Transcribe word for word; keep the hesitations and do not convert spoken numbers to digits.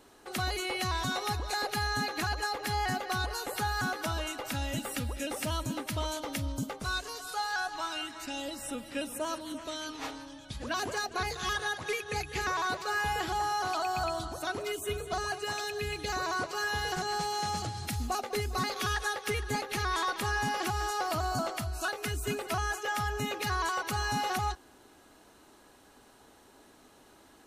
सुख संपन्न राजा भाई आरती देखावे हो, सन्नी सिंह भजन गावे हो। बब्बी भाई आरती देखावे हो, सन्नी सिंह भजन गावे हो।